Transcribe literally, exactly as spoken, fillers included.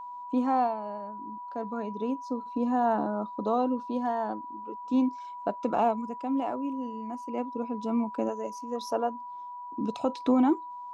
فيها كربوهيدرات وفيها خضار وفيها بروتين، فبتبقى متكاملة قوي للناس اللي هي بتروح الجيم وكده. زي سيزر سالاد بتحط تونة